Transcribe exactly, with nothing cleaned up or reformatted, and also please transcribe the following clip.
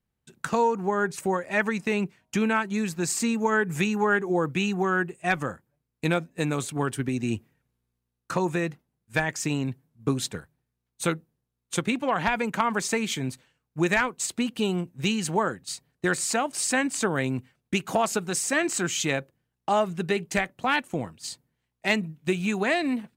code words for everything. Do not use the C word, V word, or B word ever. In, a, and those words would be the COVID vaccine booster. So, so people are having conversations without speaking these words. They're self-censoring because of the censorship of the big tech platforms. And the U N